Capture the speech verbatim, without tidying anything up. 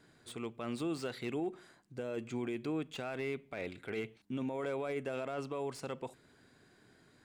سلو پنځوس ذخیرو د جوړېدو چارې پیل کړې. نوموړی وایي دغه راز به ورسره په